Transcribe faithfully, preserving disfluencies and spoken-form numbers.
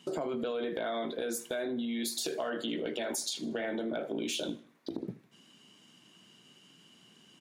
probability bound is then used to argue against random evolution.